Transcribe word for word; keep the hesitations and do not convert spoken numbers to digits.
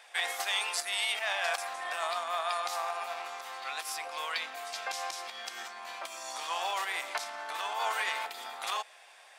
things he has done. Let's sing glory. Glory, glory, glory.